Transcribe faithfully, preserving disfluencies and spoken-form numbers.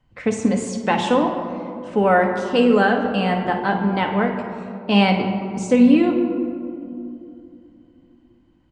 Christmas special for K-Love and the Up Network. And so you